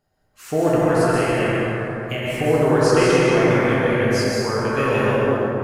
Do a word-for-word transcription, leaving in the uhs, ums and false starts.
Four-door sedan and four-door station wagon units were available.